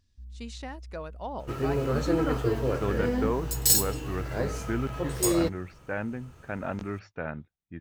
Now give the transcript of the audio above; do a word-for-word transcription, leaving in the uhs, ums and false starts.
She shan't go at all. So that those who have the responsibility for understanding can understand, he